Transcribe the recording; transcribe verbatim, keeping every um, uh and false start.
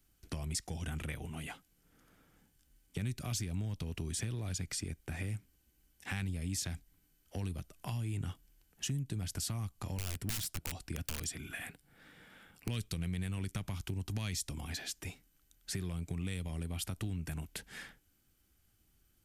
taamiskohdan reunoja. Ja nyt asia muotoutui sellaiseksi, että he, hän ja isä, olivat aina syntymästä saakka olleet vastakohtia toisilleen. Loittoneminen oli tapahtunut vaistomaisesti, silloin kun Leeva oli vasta tuntenut